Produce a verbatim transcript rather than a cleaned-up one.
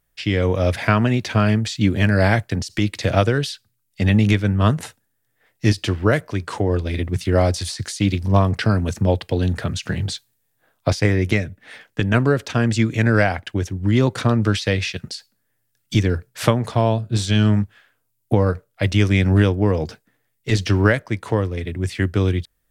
ratio of how many times you interact and speak to others in any given month is directly correlated with your odds of succeeding long-term with multiple income streams. I'll say it again. The number of times you interact with real conversations, either phone call, Zoom, or ideally in real world, is directly correlated with your ability